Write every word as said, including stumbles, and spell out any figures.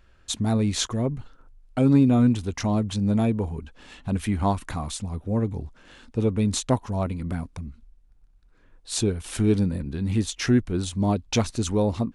Smelly scrub, only known to the tribes in the neighbourhood and a few half-castes like Warrigal that have been stock-riding about them. Sir Ferdinand and his troopers might just as well hunt